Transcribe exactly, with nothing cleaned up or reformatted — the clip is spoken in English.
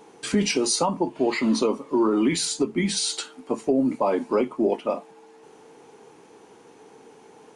It features sample portions of "Release the Beast" performed by Breakwater.